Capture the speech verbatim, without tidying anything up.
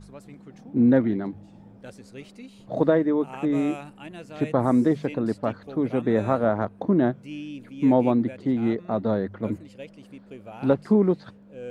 نه وینم. خدای دې وکړي چې په همدې شکل د پښتو ژبې هغه حقونه ما باندې کېږي ادا یې کړم. له ټولو